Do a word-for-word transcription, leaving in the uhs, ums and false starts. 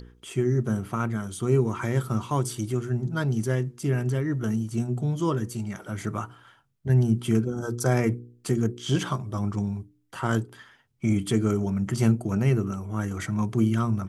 去日本发展，所以我还很好奇，就是那你在既然在日本已经工作了几年了，是吧？那你觉得在这个职场当中，它与这个我们之前国内的文化有什么不一样的吗？